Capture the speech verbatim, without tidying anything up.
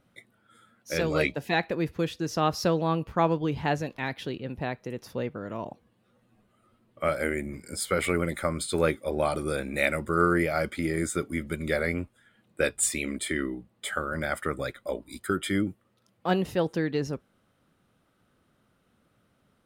So, like, like the fact that we've pushed this off so long probably hasn't actually impacted its flavor at all. Uh, I mean, especially when it comes to like a lot of the nano brewery I P As that we've been getting that seem to turn after like a week or two. Unfiltered is a